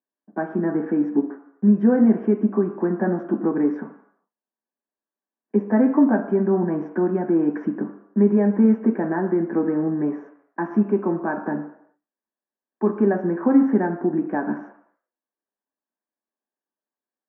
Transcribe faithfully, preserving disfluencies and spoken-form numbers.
Página de Facebook, Mi Yo Energético, y cuéntanos tu progreso. Estaré compartiendo una historia de éxito mediante este canal dentro de un mes, así que compartan, porque las mejores serán publicadas.